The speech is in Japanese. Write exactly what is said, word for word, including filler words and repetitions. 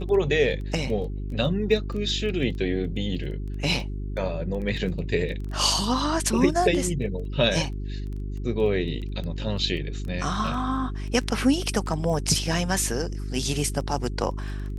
ところで、ええ、もう何百種類というビールが飲めるので、はあ、そうなんです。そういった意味でも、はい、すごいあの楽しいですね。ああ、はい、やっぱ雰囲気とかも違います？イギリスのパブと